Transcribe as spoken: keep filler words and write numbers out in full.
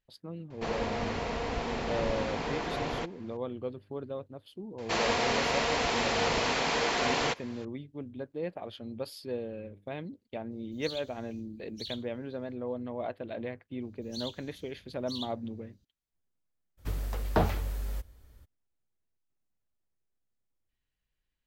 اصلا هو آه كريتوس نفسه اللي هو الجاد اوف وور دوت نفسه، هو هو سافر ناحية النرويج والبلاد ديت علشان بس آه، فاهم يعني يبعد عن ال- اللي كان بيعمله زمان، اللي هو ان هو قتل آلهة كتير وكده. يعني هو كان نفسه يعيش في سلام مع ابنه باين.